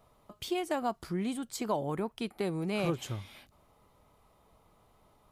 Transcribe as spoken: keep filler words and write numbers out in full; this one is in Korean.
피해자가 분리 조치가 어렵기 때문에 그렇죠.